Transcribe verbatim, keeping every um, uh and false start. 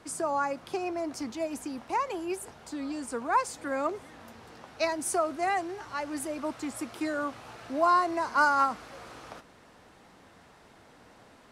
So I came into JCPenney's to use the restroom, and so then I was able to secure one uh,